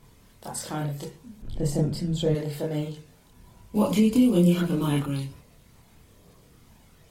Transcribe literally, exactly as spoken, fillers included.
That's kind of the, the symptoms really for me. What do you do when you have a migraine?